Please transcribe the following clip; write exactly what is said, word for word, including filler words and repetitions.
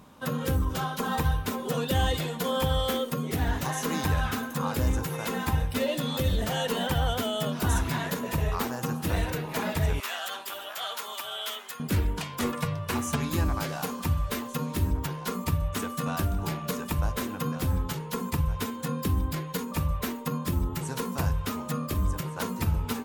ولا يمر حصريا على زفان كل الهنا حصريا على زفان حصريا على زفاتكم زفات المملكة زفاتكم زفات المملكة.